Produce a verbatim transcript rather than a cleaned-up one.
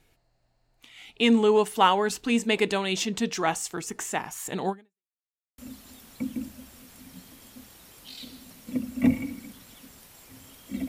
In lieu of flowers, please make a donation to Dress for Success, an organization.